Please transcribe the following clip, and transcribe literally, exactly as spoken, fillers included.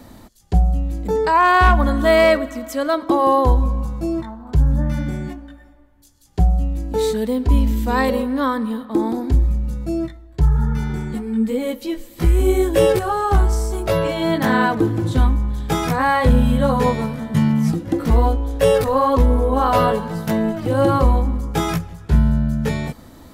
And I wanna lay with you till I'm old. You shouldn't be fighting on your own. And if you feel you're sinking, I will jump right over to cold, cold waters for you.